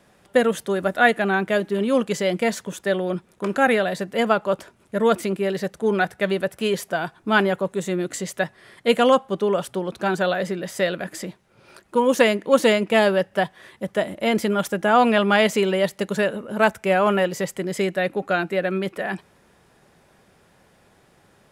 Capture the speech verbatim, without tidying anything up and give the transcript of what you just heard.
perustuivat aikanaan käytyyn julkiseen keskusteluun, kun karjalaiset evakot ja ruotsinkieliset kunnat kävivät kiistaa maanjakokysymyksistä, eikä lopputulos tullut kansalaisille selväksi. Kun usein, usein käy, että, että ensin nostetaan ongelma esille ja sitten kun se ratkeaa onnellisesti, niin siitä ei kukaan tiedä mitään.